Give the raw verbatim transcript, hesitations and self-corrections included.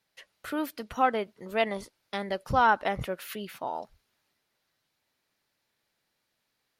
Prouff departed Rennes and the club entered free fall.